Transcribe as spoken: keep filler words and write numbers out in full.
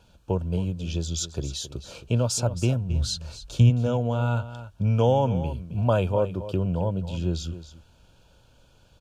por meio de Jesus Cristo. E nós sabemos que não há nome maior do que o nome de Jesus.